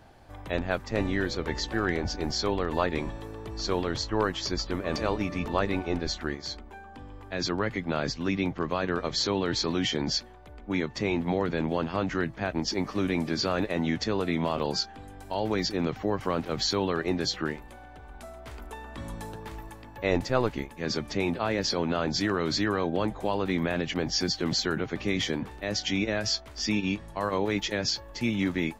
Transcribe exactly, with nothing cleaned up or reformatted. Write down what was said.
and have ten years of experience in solar lighting, solar storage system and L E D lighting industries. As a recognized leading provider of solar solutions, we obtained more than one hundred patents including design and utility models, always in the forefront of solar industry. Antelliky has obtained I S O nine thousand one Quality Management System Certification, S G S, C E, R O H S, T U V,